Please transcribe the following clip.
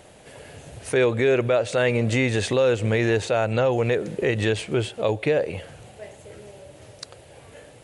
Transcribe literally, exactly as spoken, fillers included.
feel good about singing Jesus Loves Me, this I know, and it, it just was okay.